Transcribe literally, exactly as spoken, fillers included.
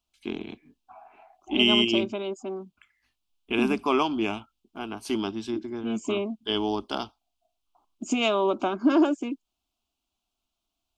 que, Haga mucha y diferencia. ¿No? eres de Colombia, Ana, sí, más dice que eres Sí, de Colombia, sí, de Bogotá. sí, de Bogotá, sí.